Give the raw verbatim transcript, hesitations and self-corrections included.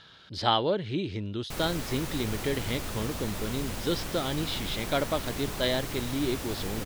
झावर ही Hindustan zinc limited हे खण कंपनीन जस्त आनी शिंशें काडपाखातीर तयार केल्ली एक वसणूक.